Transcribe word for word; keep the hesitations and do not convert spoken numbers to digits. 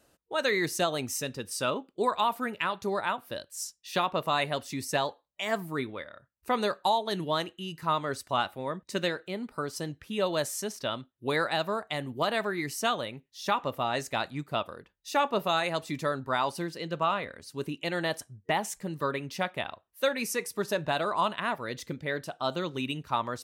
Whether you're selling scented soap or offering outdoor outfits, Shopify helps you sell everywhere. From their all-in-one e-commerce platform to their in-person P O S system, wherever and whatever you're selling, Shopify's got you covered. Shopify helps you turn browsers into buyers with the internet's best converting checkout. thirty-six percent better on average compared to other leading commerce